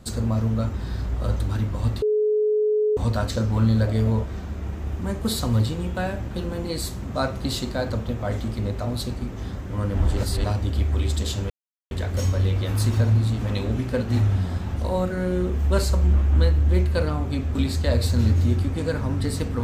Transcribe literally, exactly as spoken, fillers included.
कर मारूंगा, तुम्हारी बहुत बहुत आजकल बोलने लगे हो। मैं कुछ समझ ही नहीं पाया। फिर मैंने इस बात की शिकायत अपने पार्टी के नेताओं से की। उन्होंने मुझे सलाह दी कि पुलिस स्टेशन में जाकर पहले एक एनसी कर दीजिए। मैंने वो भी कर दी और बस अब मैं वेट कर रहा हूँ कि पुलिस क्या एक्शन लेती है, क्योंकि अगर हम जैसे